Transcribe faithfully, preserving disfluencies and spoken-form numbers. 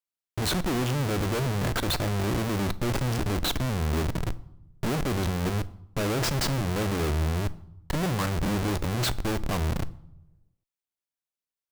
The supervision by the government exercising over these persons is extremely rigid. The supervision by licensing and regulating them to minimize the evils and misplay problem.